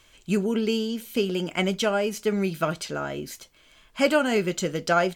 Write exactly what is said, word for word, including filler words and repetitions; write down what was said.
You will leave feeling energised and revitalised. Head on over to the dive